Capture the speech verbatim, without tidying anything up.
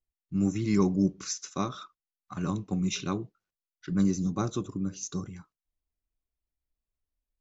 Mówili o głupstwach, ale on pomyślał, że będzie z nią bardzo trudna historia.